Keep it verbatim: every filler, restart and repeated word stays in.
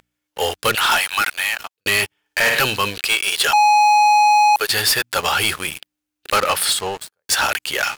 Oppenheimer ने अपने atom bomb की ईजाद वजह से तबाही हुई पर अफसोस का इजहार किया।